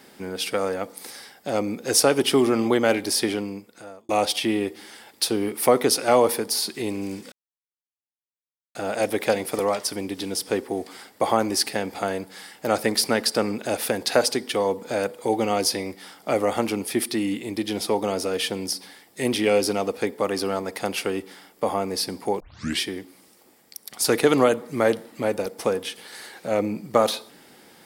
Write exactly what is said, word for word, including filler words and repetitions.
in Australia. Um, at Save the Children, we made a decision uh, last year to focus our efforts in uh, advocating for the rights of Indigenous people behind this campaign, and I think Snake's done a fantastic job at organising over one hundred fifty Indigenous organisations, N G Os and other peak bodies around the country behind this important issue. So Kevin made, made that pledge, um, but